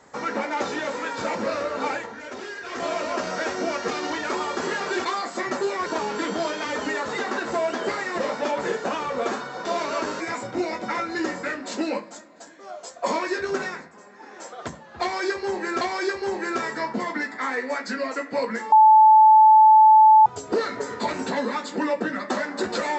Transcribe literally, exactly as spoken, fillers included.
How you do that? Oh, you moving, oh, you moving like a public eye, watching all the public. Well, Hunter Rats pull up in a twenty car.